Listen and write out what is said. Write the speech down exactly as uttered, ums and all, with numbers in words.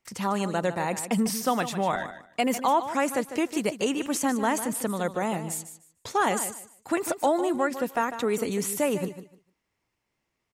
Italian leather bags, and so much more. And is all priced at fifty to eighty percent less than similar brands. Plus, Quince only works with factories that use safe and